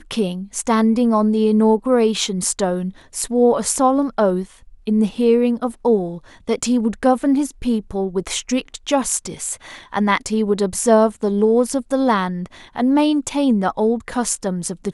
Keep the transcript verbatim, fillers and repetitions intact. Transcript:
king, standing on the inauguration stone, swore a solemn oath, in the hearing of all, that he would govern his people with strict justice, and that he would observe the laws of the land and maintain the old customs of the